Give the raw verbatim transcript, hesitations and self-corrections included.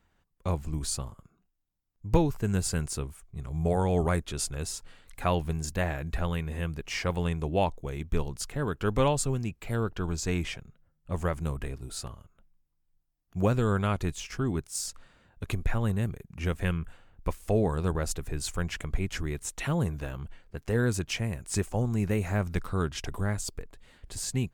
of Lausanne, both in the sense of, you know, moral righteousness, Calvin's dad telling him that shoveling the walkway builds character, but also in the characterization of Regnault de Lausanne. Whether or not it's true, it's a compelling image of him before the rest of his French compatriots, telling them that there is a chance, if only they have the courage to grasp it, to sneak